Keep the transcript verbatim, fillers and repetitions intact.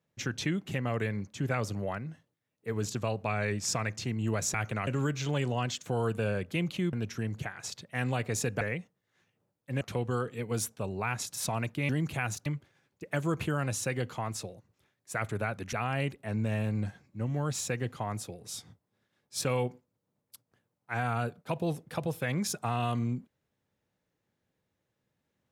Adventure two came out in two thousand one. It was developed by Sonic Team U S A. It originally launched for the GameCube and the Dreamcast. And like I said, in October, it was the last Sonic game, Dreamcast game, to ever appear on a Sega console. Because after that, they died, and then no more Sega consoles. So, a uh, couple couple things. Um,